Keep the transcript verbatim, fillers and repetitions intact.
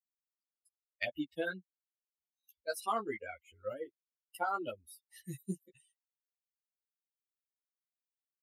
EpiPen? That's harm reduction, right? Condoms.